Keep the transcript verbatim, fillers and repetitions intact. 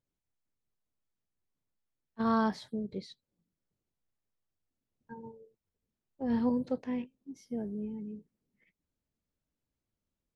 ああ、そうです。あー、あ、本当大変ですよね、あれ。